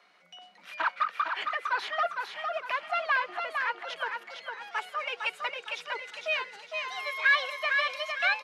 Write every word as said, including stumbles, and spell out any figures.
Das war Schluss, war Schluss. Ihr ganz allein, so ist abgeschlossen. Was soll denn jetzt damit geschluckt werden? Dieses Ei ist ja wirklich